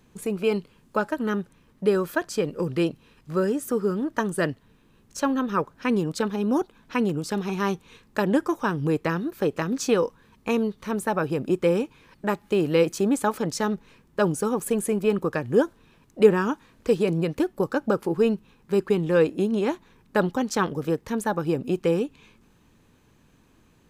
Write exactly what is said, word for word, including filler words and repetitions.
sinh viên qua các năm đều phát triển ổn định với xu hướng tăng dần. Trong năm học hai nghìn không trăm hai mươi mốt hai nghìn không trăm hai mươi hai, cả nước có khoảng mười tám phẩy tám triệu em tham gia bảo hiểm y tế, đạt tỷ lệ chín mươi sáu phần trăm tổng số học sinh sinh viên của cả nước. Điều đó thể hiện nhận thức của các bậc phụ huynh về quyền lợi, ý nghĩa, tầm quan trọng của việc tham gia bảo hiểm y tế